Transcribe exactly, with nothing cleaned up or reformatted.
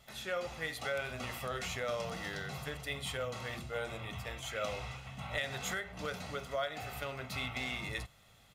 show pays better than your first show, your fifteenth show pays better than your tenth show. And the trick with, with writing for film and T V is